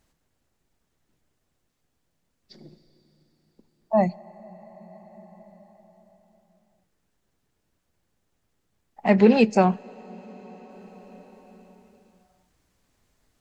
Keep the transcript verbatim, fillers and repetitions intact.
É, é bonito.